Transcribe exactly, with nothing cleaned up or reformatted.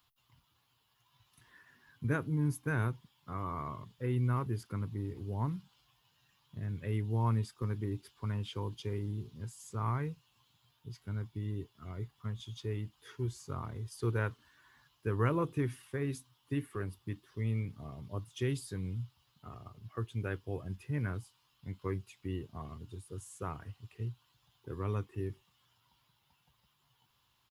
That means that uh, a naught is going to be one, and a one is going to be exponential j psi. It's going to be uh, exponential j two psi, so that the relative phase difference between um, adjacent uh, Hertzian dipole antennas is going to be uh, just a psi, okay? The relative